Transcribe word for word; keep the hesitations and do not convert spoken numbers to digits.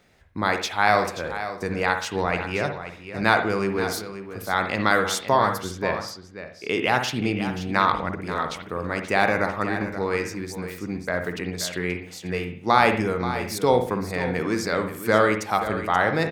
my childhood than the actual idea. And that really was profound. And my response was this. It actually made me not want to be an entrepreneur. My dad had one hundred employees. He was in the food and beverage industry. And they lied to him. They stole from him. It was a very tough environment.